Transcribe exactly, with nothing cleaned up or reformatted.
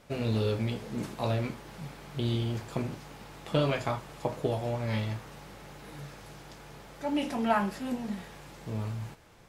หรือมีอะไรมีคำเพิ่มไหมครับครอบครัวเขาว่าไงก็มีกำลังขึ้น